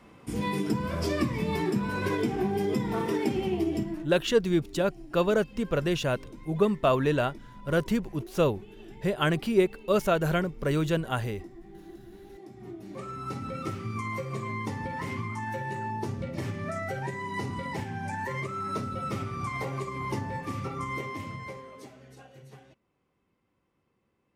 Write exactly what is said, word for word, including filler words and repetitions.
लक्षद्वीपच्या कवरत्ती प्रदेशात उगम पावलेला रथीब उत्सव हे आणखी एक असाधारण प्रयोजन आहे.